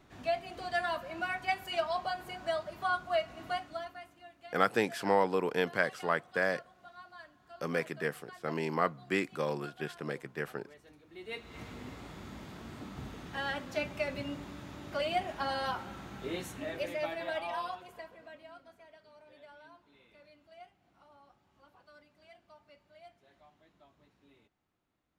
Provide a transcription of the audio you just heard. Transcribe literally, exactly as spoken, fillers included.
Get into the rough. Emergency. Open seatbelt. Evacuate. Infect life is here. And I think small little impacts like that will make a difference. I mean, my big goal is just to make a difference. Uh, check cabin clear. Uh, is everybody, is everybody out? out? Is everybody out? Masih ada orang di dalam? Cabin clear. Uh, lavatory clear. Cockpit clear. Cockpit, cockpit clear.